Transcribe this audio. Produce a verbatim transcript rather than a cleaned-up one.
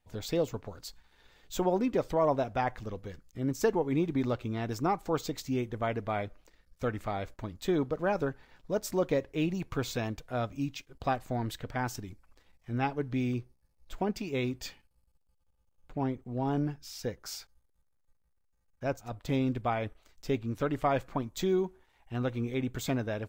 their sales reports. So we'll need to throttle that back a little bit. And instead what we need to be looking at is not four hundred sixty-eight divided by thirty-five point two, but rather let's look at eighty percent of each platform's capacity. And that would be twenty-eight point one six. That's obtained by taking thirty-five point two and looking at eighty percent of that. If